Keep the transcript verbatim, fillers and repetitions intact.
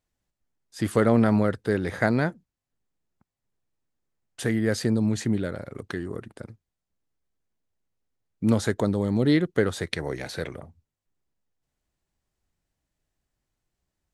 Si fuera una muerte lejana, seguiría siendo muy similar a lo que vivo ahorita, ¿no? No sé cuándo voy a morir, pero sé que voy a hacerlo.